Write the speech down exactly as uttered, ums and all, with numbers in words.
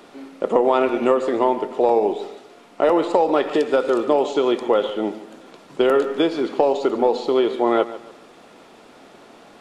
if I wanted a nursing home to close. I always told my kids that there was no silly question. There, this is close to the most silliest one I've